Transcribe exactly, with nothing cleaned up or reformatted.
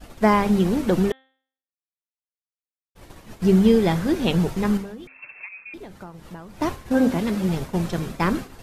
và những động lực dường như là hứa hẹn một năm mới là còn bão táp hơn cả năm hai nghìn không trăm mười tám.